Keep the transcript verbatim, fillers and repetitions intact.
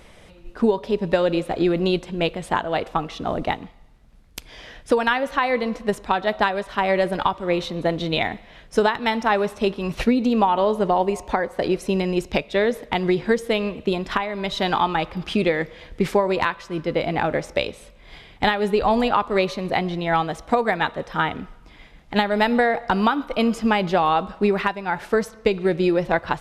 cool capabilities that you would need to make a satellite functional again. So when I was hired into this project, I was hired as an operations engineer. So that meant I was taking three D models of all these parts that you've seen in these pictures and rehearsing the entire mission on my computer before we actually did it in outer space. And I was the only operations engineer on this program at the time. And I remember a month into my job, we were having our first big review with our customers.